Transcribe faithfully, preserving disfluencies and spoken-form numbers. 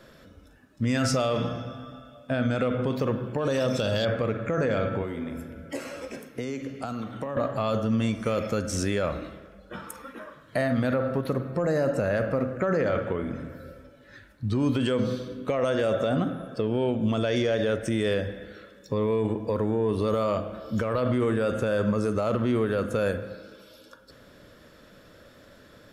मियाँ साहब ए मेरा पुत्र पढ़या तो है पर कढ़या कोई नहीं। एक अनपढ़ आदमी का तज्जिया, ए मेरा पुत्र पढ़या तो है पर कढ़या कोई नहीं। दूध जब काढ़ा जाता है ना तो वो मलाई आ जाती है और वो और वो ज़रा गाढ़ा भी हो जाता है, मज़ेदार भी हो जाता है।